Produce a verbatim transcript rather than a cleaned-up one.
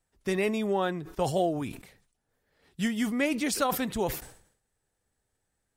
than anyone the whole week. You, you've made yourself into a